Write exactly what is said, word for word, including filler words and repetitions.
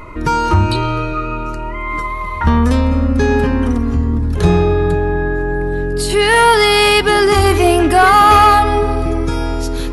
Truly believing God